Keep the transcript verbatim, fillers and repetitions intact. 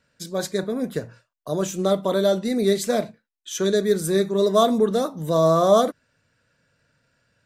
başka yapamıyorum ki. Ama şunlar paralel değil mi gençler? Şöyle bir Z kuralı var mı burada? Var.